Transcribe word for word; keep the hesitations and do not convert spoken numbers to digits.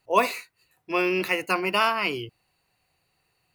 โอ๊ย มึงใครจะจำไม่ได้